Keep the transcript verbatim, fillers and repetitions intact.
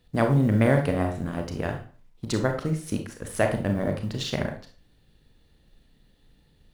Now when an American has an idea, he directly seeks a second American to share it.